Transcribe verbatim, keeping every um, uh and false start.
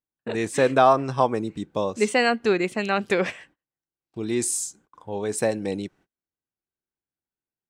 They send down how many people? They send down two. They send down two. Police always send many